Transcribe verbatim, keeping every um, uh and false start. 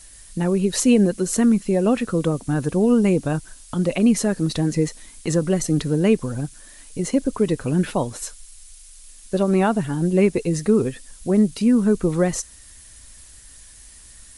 Now we have seen that the semi-theological dogma that all labour, under any circumstances, is a blessing to the labourer, is hypocritical and false. But on the other hand, labour is good when due hope of rest